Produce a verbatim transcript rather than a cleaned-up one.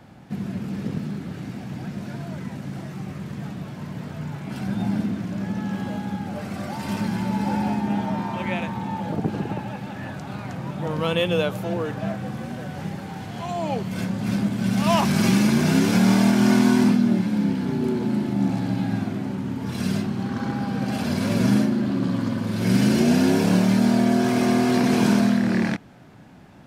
Run into that Ford. Oh! Oh!